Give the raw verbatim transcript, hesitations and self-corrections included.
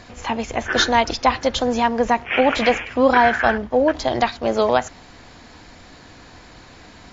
Jetzt habe ich es erst geschnallt. Ich dachte jetzt schon, Sie haben gesagt Boote, das Plural von Boote. Und dachte mir so, was